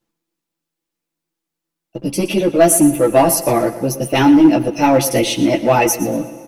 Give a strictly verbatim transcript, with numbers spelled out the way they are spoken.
A particular blessing for Vosparg was the founding of the power station at Wiesmoor.